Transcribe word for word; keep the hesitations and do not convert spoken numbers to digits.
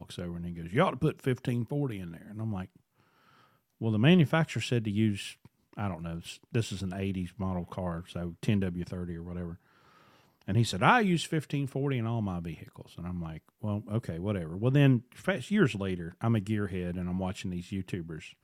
walks over and he goes, you ought to put fifteen forty in there. And I'm like, well, the manufacturer said to use, I don't know, this is an eighties model car, so ten W thirty or whatever. And he said, I use fifteen forty in all my vehicles. And I'm like, well, okay, whatever. Well, then years later, I'm a gearhead and I'm watching these YouTubers.